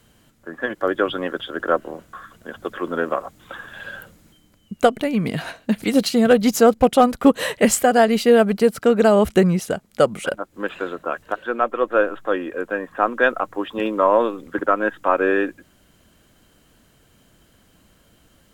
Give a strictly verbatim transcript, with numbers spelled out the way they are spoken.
mi powiedział, że nie wie, czy wygra, bo jest to trudny rywal. Dobre imię. Widocznie rodzice od początku starali się, aby dziecko grało w tenisa. Dobrze. Myślę, że tak. Także na drodze stoi Denis Sandgren, a później no wygrany z pary